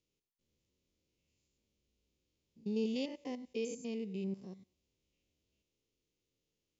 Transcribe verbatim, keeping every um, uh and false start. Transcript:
нилетто песня любимка